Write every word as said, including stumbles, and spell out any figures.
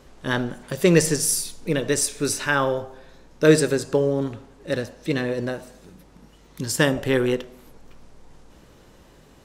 And I think this is, you know, this was how those of us born at a, you know, in the, in the same period